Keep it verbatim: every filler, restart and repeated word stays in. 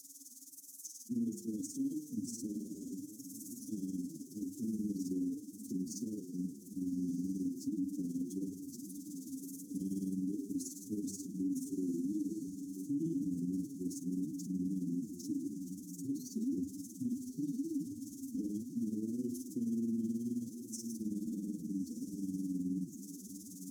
When the song concept um, I came as a consultant on an I T project, and it was supposed to be for a year. And that was nineteen ninety-two. I see. Yeah, my wife came out, and um,